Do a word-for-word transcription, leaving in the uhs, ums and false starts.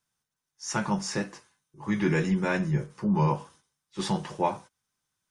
cinquante-sept rue de la Limagne Pontmort, soixante-trois,